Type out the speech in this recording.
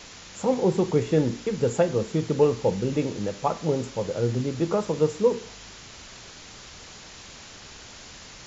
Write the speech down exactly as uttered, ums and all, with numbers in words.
Some also questioned if the site was suitable for building in apartments for the elderly because of the slope.